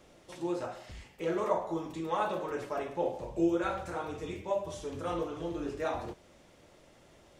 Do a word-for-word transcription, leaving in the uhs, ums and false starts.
E allora ho continuato a voler fare hip hop. Ora tramite l'hip hop sto entrando nel mondo del teatro.